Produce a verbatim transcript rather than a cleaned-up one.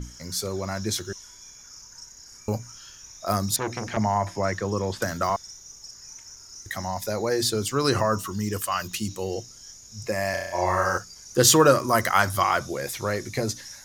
And so when I disagree, um, so it can come off like a little standoff, come off that way. So it's really hard for me to find people that are that sort of like I vibe with, right? Because